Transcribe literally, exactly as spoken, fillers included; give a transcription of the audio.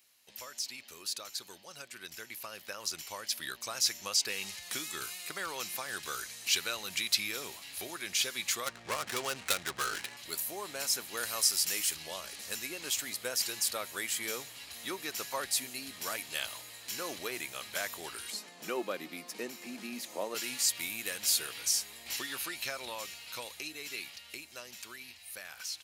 Parts Depot stocks over one hundred thirty-five thousand parts for your classic Mustang, Cougar, Camaro and Firebird, Chevelle and G T O, Ford and Chevy truck, Bronco and Thunderbird. With four massive warehouses nationwide and the industry's best in-stock ratio, you'll get the parts you need right now. No waiting on back orders. Nobody beats N P D's quality, speed, and service. For your free catalog, call eight eight eight, eight nine three, F A S T.